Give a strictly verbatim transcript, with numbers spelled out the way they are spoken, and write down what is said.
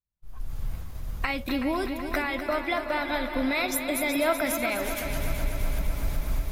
El tribut que el poble paga al comerç és allò que es veu.